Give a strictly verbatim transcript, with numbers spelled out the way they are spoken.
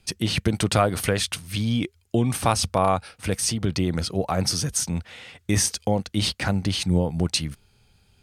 ich bin total geflasht, wie unfassbar flexibel D M S O einzusetzen ist und ich kann dich nur motivieren.